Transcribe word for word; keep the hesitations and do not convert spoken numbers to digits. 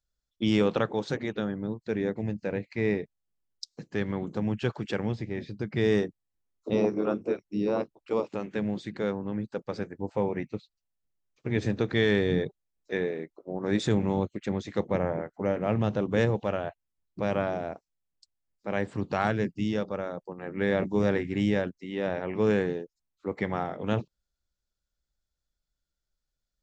Y otra cosa que también me gustaría comentar es que este, me gusta mucho escuchar música. Yo siento que eh, durante el día escucho bastante música, es uno de mis pasatiempos favoritos, porque siento que, eh, como uno dice, uno escucha música para curar el alma tal vez, o para, para, para disfrutar el día, para ponerle algo de alegría al día, algo de lo que más, una